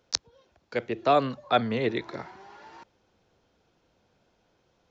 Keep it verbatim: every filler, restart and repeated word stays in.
капитан америка